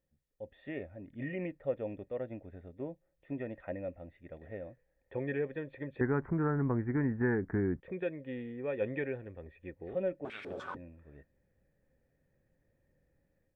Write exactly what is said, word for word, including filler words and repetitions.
없이 한 일, 이 미터 정도 떨어진 곳에서도 충전이 가능한 방식이라고 해요. 정리를 해보자면 지금 제가 충전하는 방식은 이제 그 충전기와 연결을 하는 방식이고 선을 꽂는 거겠죠.